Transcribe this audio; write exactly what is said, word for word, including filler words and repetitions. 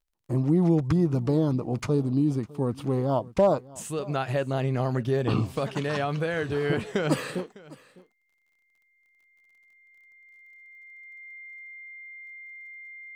and we will be the band that will play the music for its way out. But Slipknot headlining Armageddon. Fucking A, I'm there, dude.